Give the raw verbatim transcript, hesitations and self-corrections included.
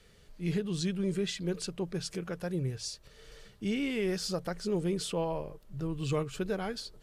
e reduzido o investimento do setor pesqueiro catarinense. E esses ataques não vêm só do, dos órgãos federais,